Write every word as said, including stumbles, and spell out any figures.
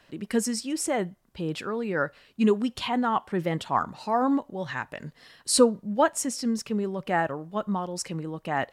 Because as you said, Paige, earlier, you know, we cannot prevent harm. Harm will happen. So what systems can we look at, or what models can we look at